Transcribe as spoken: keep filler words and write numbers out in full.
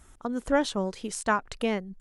On the threshold he stopped again.